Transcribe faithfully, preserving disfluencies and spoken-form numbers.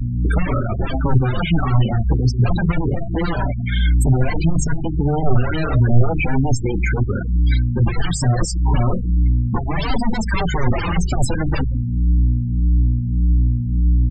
However, a black Liberation Army effort was motivated at daylight for the nineteen seventy-three murder of a New Jersey state trooper. The banner says, quote, "The wives of this country have always considered them